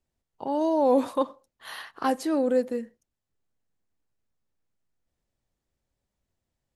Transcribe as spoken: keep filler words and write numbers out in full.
어, 아주 오래된.